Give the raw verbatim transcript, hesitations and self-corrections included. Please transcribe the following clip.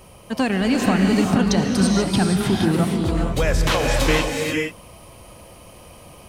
Radiofonico del progetto Sblocchiamo il futuro. West Coast, bitch.